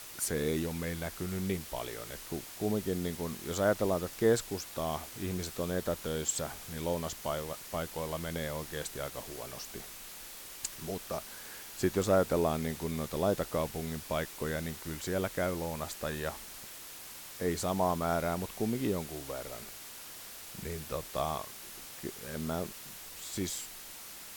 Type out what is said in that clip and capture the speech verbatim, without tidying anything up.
se ei ole meillä näkynyt niin paljon. Et kumminkin, niin kun, jos ajatellaan tätä keskustaa, ihmiset on etätöissä, niin lounaspaikoilla menee oikeasti aika huonosti. Mutta sitten jos ajatellaan niin kun noita laitakaupungin paikkoja, niin kyllä siellä käy lounastajia. Ei samaa määrää, mutta kumminkin jonkun verran. Niin tota, en mä, siis